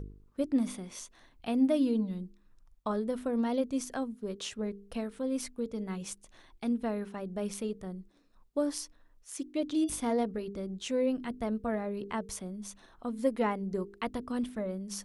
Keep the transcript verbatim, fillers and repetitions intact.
Witnesses, and the union, all the formalities of which were carefully scrutinized and verified by Satan, was secretly celebrated during a temporary absence of the Grand Duke at a conference